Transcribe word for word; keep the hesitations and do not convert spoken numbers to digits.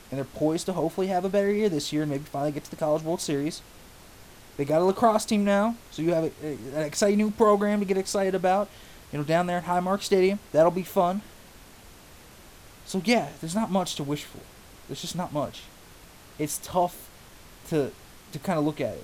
and they're poised to hopefully have a better year this year and maybe finally get to the College World Series. They got a lacrosse team now, so you have a, a, an exciting new program to get excited about. You know, down there at Highmark Stadium, that'll be fun. So yeah, there's not much to wish for. There's just not much. It's tough to to kind of look at it.